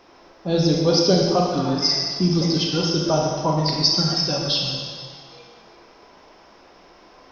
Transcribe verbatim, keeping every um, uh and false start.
As a Western populist, he was distrusted by the party's Eastern establishment.